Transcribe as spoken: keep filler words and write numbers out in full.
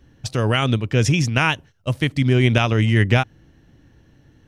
around him because he's not a fifty million dollars a year guy.